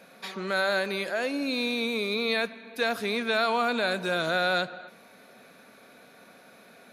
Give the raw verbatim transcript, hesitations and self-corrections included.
الرحمن أن يتخذ ولدا